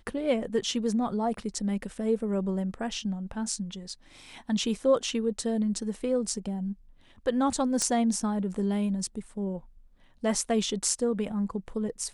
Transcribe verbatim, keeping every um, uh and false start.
clear that she was not likely to make a favourable impression on passengers, and she thought she would turn into the fields again, but not on the same side of the lane as before, lest they should still be Uncle Pullet's